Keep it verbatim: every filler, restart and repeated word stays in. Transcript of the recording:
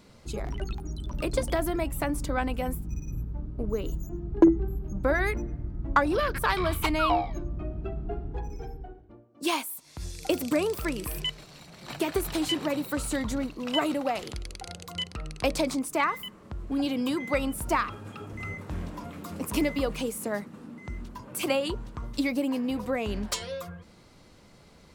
Jared. It just doesn't make sense to run against... Wait. Bert, are you outside listening? Yes, it's brain freeze. Get this patient ready for surgery right away. Attention staff, we need a new brain stat. It's gonna be okay, sir. Today, you're getting a new brain.